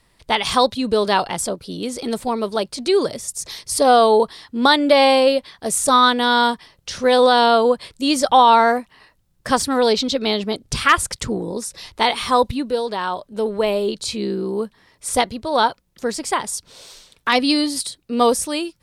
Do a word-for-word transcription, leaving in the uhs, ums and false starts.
that help you build out S O Ps in the form of like to-do lists. So Monday, Asana, Trello, these are customer relationship management task tools that help you build out the way to set people up for success. I've used mostly